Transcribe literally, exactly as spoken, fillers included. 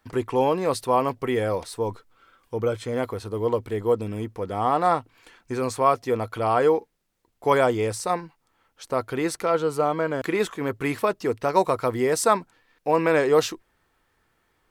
priklonio stvarno prije evo, svog obraćenja koje se dogodilo prije godinu i po dana, gdje sam shvatio na kraju koja jesam, šta Krist kaže za mene. Krist koji me prihvatio tako kakav jesam, on mene još